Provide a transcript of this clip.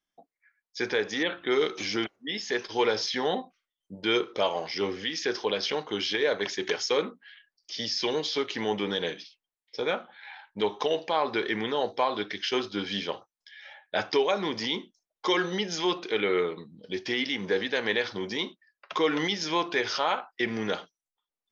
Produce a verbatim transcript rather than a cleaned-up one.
C'est-à-dire que je vis cette relation de parents. Je vis cette relation que j'ai avec ces personnes qui sont ceux qui m'ont donné la vie. Ça va ? Donc, quand on parle de Emouna, on parle de quelque chose de vivant. La Torah nous dit, Kol mitzvot, le, les Teilim, David Amelech nous dit, Kol mitzvotecha Emouna.